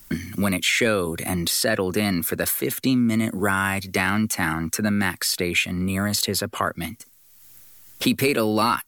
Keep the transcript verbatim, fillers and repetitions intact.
when it showed and settled in for the fifty-minute ride downtown to the Max station nearest his apartment. He paid a lot